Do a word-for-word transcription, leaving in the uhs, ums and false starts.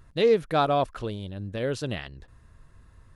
They've got off clean, and there's an end.